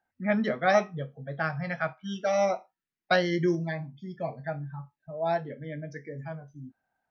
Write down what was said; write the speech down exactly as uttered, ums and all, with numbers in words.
งั้นเดี๋ยวก็เดี๋ยวผมไปตามให้นะครับพี่ก็ไปดูงานของพี่ก่อนแล้วกันนะครับเพราะว่าเดี๋ยวไม่งั้นมันจะเกินห้านาที